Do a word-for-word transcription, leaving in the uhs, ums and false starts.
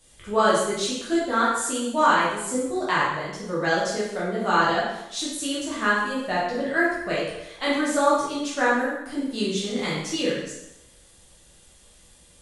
was that she could not see why the simple advent of a relative from Nevada should seem to have the effect of an earthquake and result in tremor, confusion, and tears.